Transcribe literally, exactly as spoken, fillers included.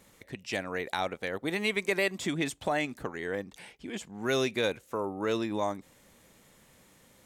could generate out of Eric. We didn't even get into his playing career, and he was really good for a really long